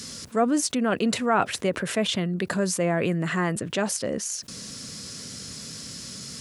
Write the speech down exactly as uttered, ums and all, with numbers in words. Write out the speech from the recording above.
Robbers do not interrupt their profession because they are in the hands of justice.